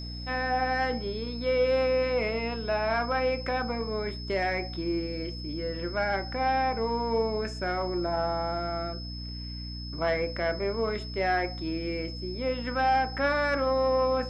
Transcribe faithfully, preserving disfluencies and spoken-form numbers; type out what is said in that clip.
Лавай кабвустяки съежвакару саула. Vai кабвустяки съежвакару